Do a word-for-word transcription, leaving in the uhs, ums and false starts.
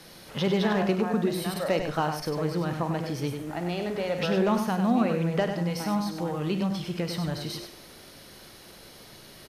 J'ai déjà arrêté beaucoup de suspects grâce au réseau informatisé. Je lance un nom et une date de naissance pour l'identification d'un suspect.